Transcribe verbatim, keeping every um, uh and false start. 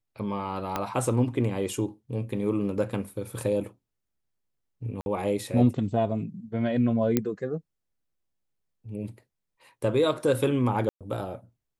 اما على على حسب، ممكن يعيشوه، ممكن يقولوا ان ده كان في في خياله، ان هو عايش عادي. ممكن فعلا بما انه مريض وكده. ممكن. طب ايه اكتر فيلم عجبك بقى؟